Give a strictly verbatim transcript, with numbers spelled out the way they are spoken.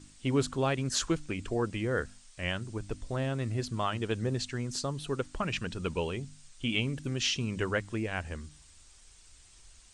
He was gliding swiftly toward the earth, and, with the plan in his mind of administering some sort of punishment to the bully, he aimed the machine directly at him.